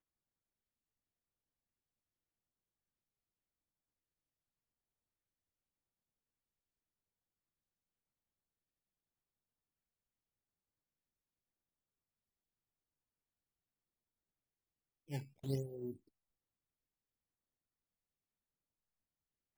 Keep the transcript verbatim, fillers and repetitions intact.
Este,